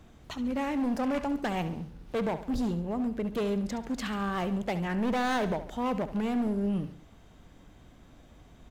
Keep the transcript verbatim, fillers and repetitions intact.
ทำไม่ได้มึงก็ไม่ต้องแต่งไปบอกผู้หญิงว่ามึงเป็นเกย์มึงชอบผู้ชายมึงแต่งงานไม่ได้บอกพ่อบอกแม่มึง